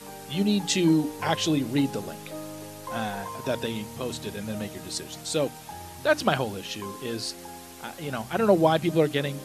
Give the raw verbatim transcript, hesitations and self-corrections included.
you need to actually read the link uh, that they posted and then make your decision. So that's my whole issue is, uh, you know, I don't know why people are getting